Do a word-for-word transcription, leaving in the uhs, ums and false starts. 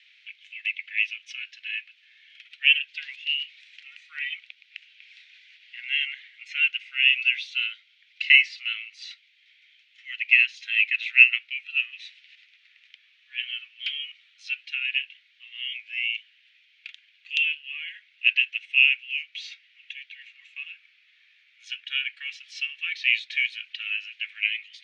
like forty degrees outside today, but ran it through a hole in the frame. And then inside the frame there's uh, case mounts for the gas tank. I just ran it up over those. Ran it along, zip tied it along the coil wire. I did the five loops, one, two, three, four, five. Zip tied across itself. I actually used two zip ties at different angles.